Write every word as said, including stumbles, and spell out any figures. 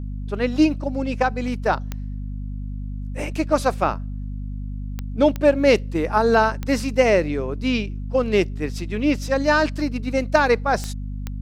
nell'incomunicabilità. E che cosa fa? Non permette al desiderio di connettersi, di unirsi agli altri, di diventare passivo.